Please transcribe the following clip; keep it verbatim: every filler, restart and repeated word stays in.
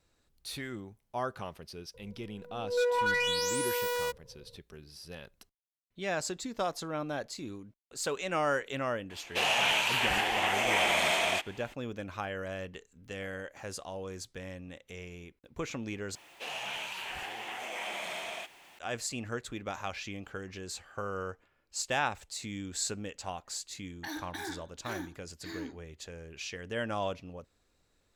to our conferences and getting us to the leadership conferences to present. Yeah, so two thoughts around that too. So in our in our industry, again, but definitely within higher ed, there has always been a push from leaders. I've seen her tweet about how she encourages her staff to submit talks to conferences all the time because it's a great way to share their knowledge and what